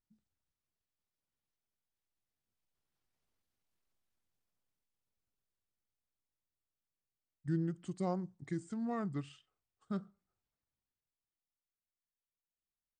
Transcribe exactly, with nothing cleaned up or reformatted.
Günlük tutan kesim vardır.